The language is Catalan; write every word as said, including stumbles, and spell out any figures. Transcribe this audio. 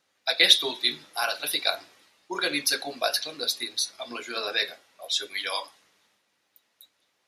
Aquest últim, ara traficant, organitza combats clandestins amb l'ajuda de Vega, el seu millor home.